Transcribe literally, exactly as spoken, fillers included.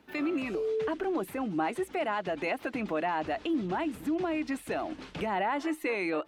Feminino. A promoção mais esperada desta temporada em mais uma edição. Garage Sale.